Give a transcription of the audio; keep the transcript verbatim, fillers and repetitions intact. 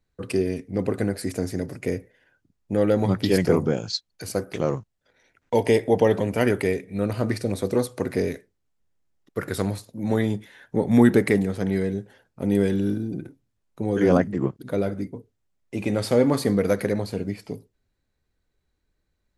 porque, no porque no existan, sino porque no lo hemos No quieren que los visto. veas. Exacto. Claro. O que, o por el contrario, que no nos han visto nosotros porque, porque somos muy, muy pequeños a nivel, a nivel como El del galáctico. galáctico. Y que no sabemos si en verdad queremos ser vistos.